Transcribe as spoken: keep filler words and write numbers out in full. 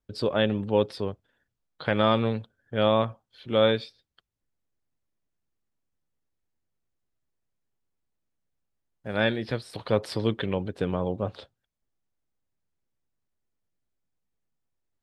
Mit so einem Wort so. Keine Ahnung. Ja, vielleicht. Ja, nein, ich habe es doch gerade zurückgenommen mit dem arrogant.